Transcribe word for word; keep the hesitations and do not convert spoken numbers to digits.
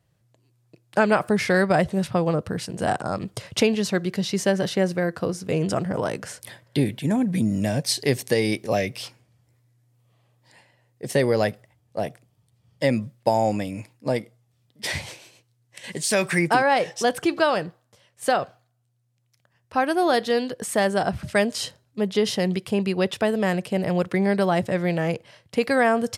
I'm not for sure, but I think that's probably one of the persons that um, changes her because she says that she has varicose veins on her legs. Dude, you know what'd be nuts if they like, if they were like, like embalming, like, it's so creepy. All right, let's keep going. So, part of the legend says that a French magician became bewitched by the mannequin and would bring her to life every night, take her around the